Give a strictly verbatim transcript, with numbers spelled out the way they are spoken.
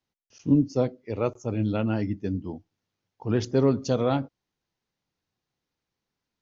Zuntzak erratzaren lana egiten du, kolesterol txarra